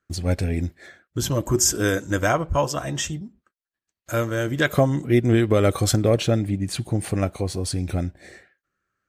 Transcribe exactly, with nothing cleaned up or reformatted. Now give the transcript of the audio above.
und so weiter reden. Müssen wir mal kurz äh, eine Werbepause einschieben. Äh, wenn wir wiederkommen, reden wir über Lacrosse in Deutschland, wie die Zukunft von Lacrosse aussehen kann.